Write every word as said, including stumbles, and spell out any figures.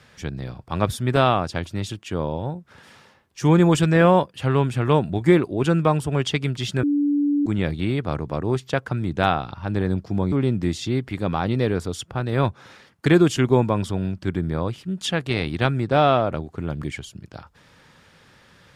주셨네요. 반갑습니다. 잘 지내셨죠? 주원님 오셨네요. 샬롬 샬롬. 목요일 오전 방송을 책임지시는 군 이야기 바로바로 바로 시작합니다. 하늘에는 구멍이 뚫린 듯이 비가 많이 내려서 습하네요. 그래도 즐거운 방송 들으며 힘차게 일합니다. 라고 글을 남겨주셨습니다.